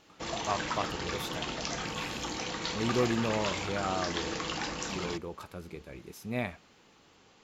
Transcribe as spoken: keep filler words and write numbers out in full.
パッパと下ろしたり、いろりの部屋をいろいろ片付けたりですね。